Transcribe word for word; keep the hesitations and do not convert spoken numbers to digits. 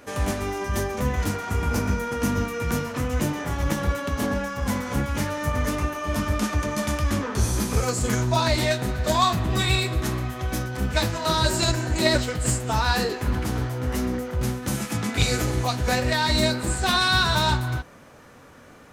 Разрывает тонны, как лазер режет сталь. Мир покоряется